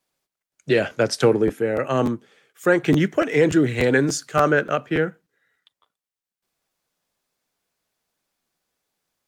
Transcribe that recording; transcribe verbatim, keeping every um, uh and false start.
Yeah, that's totally fair. Um, Frank, can you put Andrew Hannon's comment up here?